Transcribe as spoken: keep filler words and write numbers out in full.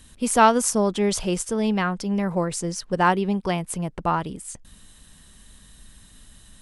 He saw the soldiers hastily mounting their horses without even glancing at the bodies.